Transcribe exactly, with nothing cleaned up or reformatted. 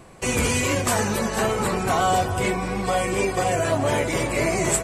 ಮಣಿವರ ಮಡಿಗೆ